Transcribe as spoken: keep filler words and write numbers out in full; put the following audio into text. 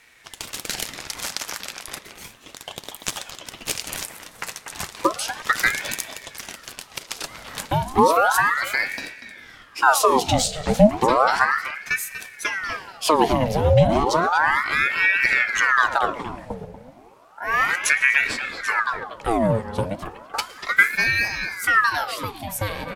Zombie